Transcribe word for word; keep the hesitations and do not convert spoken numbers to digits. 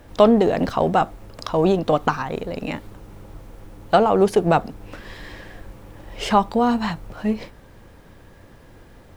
ต้นเดือนเขาแบบเขายิงตัวตายอะไรเงี้ยแล้วเรารู้สึกแบบช็อกว่าแบบเฮ้ย